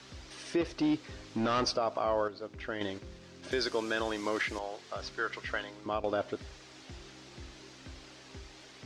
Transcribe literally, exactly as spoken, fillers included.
fifty nonstop hours of training, physical, mental, emotional, uh, spiritual training, modeled after